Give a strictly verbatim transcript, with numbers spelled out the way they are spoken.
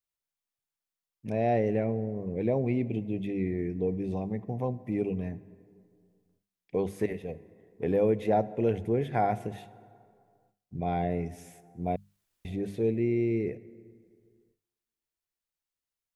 É, ele é um, ele é um híbrido de lobisomem com vampiro, né? Ou seja, ele é odiado pelas duas raças, mas, mas disso ele